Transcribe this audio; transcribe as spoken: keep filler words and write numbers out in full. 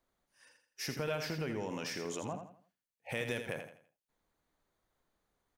Şüpheler şurada yoğunlaşıyor o zaman. H D P.